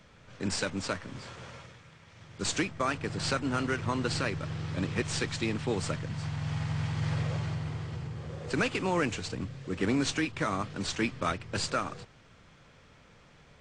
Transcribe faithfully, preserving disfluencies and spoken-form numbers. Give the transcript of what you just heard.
in seven seconds. The street bike is a seven hundred Honda Sabre, and it hits sixty in four seconds. To make it more interesting, we're giving the street car and street bike a start.